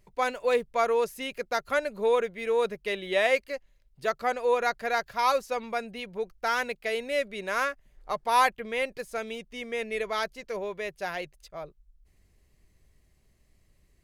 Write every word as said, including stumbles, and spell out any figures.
अपन ओहि पड़ोसीक तखन घोर विरोध कैलियैक जखन ओ रखरखाव सम्बन्धी भुगतान कयने बिना अपार्टमेंट समितिमे निर्वाचित होबय चाहैत छल।